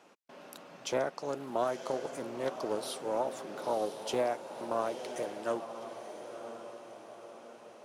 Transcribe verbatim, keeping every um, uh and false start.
Jacqueline, Michael, and Nicholas were often called Jack, Mike, and Nope.